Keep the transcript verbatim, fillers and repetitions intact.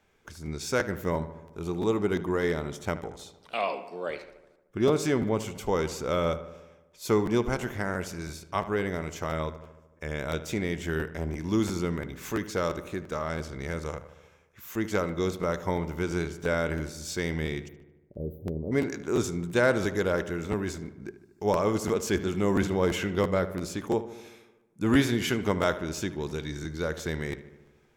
Because in the second film, there's a little bit of gray on his temples. Oh, great. But you only see him once or twice. Uh, so Neil Patrick Harris is operating on a child, a teenager, and he loses him, and he freaks out. The kid dies, and he has a he freaks out and goes back home to visit his dad, who's the same age as him. I mean, listen, the dad is a good actor. There's no reason. Well, I was about to say there's no reason why he shouldn't come back for the sequel. The reason he shouldn't come back for the sequel is that he's the exact same age.